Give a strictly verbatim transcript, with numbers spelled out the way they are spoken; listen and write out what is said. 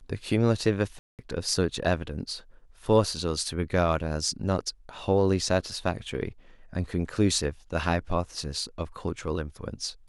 The cumulative effect of such evidence forces us to regard as not wholly satisfactory and conclusive the hypothesis of cultural influence.